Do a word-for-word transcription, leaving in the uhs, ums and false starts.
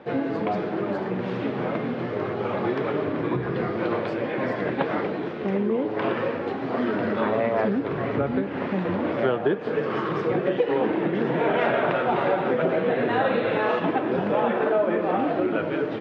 Wel dit.